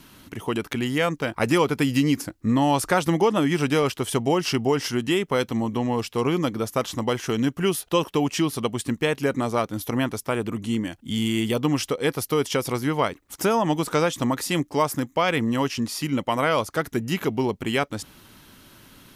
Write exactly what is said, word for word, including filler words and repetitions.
приходят клиенты, а делают это единицы. Но с каждым годом вижу дело, что все больше и больше людей, поэтому думаю, что рынок достаточно большой. Ну и плюс тот, кто учился, допустим, пять лет назад, инструменты стали другими. И я думаю, что это стоит сейчас развивать. В целом могу сказать, что Максим классный парень, мне очень сильно понравилось, как-то дико было приятно.